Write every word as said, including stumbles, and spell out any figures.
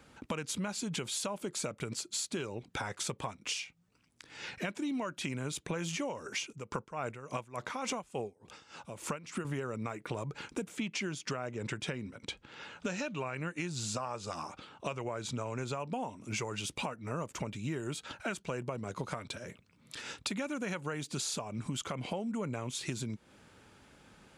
but its message of self-acceptance still packs a punch. Anthony Martinez plays Georges, the proprietor of La Cage aux Folles, a French Riviera nightclub that features drag entertainment. The headliner is Zaza, otherwise known as Alban, Georges' partner of twenty years, as played by Michael Conte. Together they have raised a son who's come home to announce his